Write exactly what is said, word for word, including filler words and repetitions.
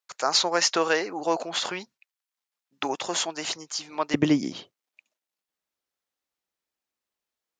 Certains sont restaurés ou reconstruits, d'autres sont définitivement déblayés.